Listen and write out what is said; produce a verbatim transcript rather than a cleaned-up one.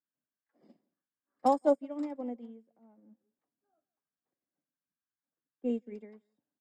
Also, if you don't have one of these um, gauge readers,